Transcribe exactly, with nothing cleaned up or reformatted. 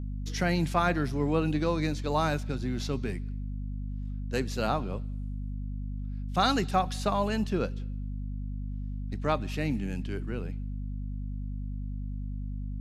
trained fighters were willing to go against Goliath because he was so big. David said, I'll go. Finally talked Saul into it. He probably shamed him into it, really.